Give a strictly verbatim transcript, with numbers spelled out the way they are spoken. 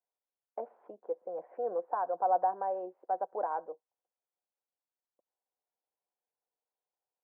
É chique, assim, é fino, sabe? É um paladar mais, mais apurado.